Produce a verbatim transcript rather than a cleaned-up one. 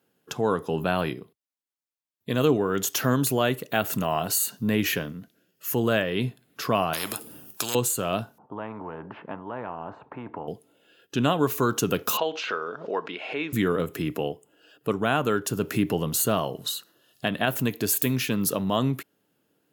rhetorical value. In other words, terms like ethnos, nation, phile, tribe, glossa, language, and laos, people, do not refer to the culture or behavior of people, but rather to the people themselves, and ethnic distinctions among people